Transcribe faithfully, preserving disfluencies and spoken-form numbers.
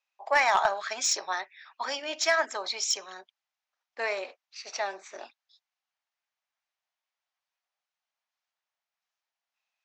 怪啊，呃，我很喜欢，我会因为这样子我就喜欢，对，是这样子。